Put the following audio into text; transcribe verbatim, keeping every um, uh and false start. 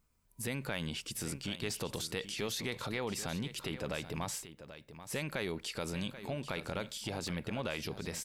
前回に引き続きゲストとして清重影織さんに来ていただいてます。前回を聞かずに今回から聞き始めても大丈夫です。